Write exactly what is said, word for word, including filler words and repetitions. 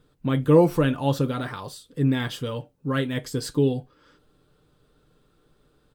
My girlfriend also got a house in Nashville right next to school.